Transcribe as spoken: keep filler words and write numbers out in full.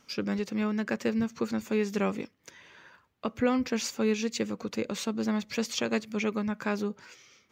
że będzie to miało negatywny wpływ na twoje zdrowie. Oplączesz swoje życie wokół tej osoby, zamiast przestrzegać Bożego nakazu